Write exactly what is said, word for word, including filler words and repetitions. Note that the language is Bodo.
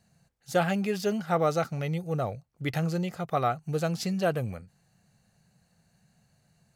जाहांगीरजों हाबा जाखांनायनि उनाव बिथांजोनि खाफाला मोजांसिन जादोंमोन।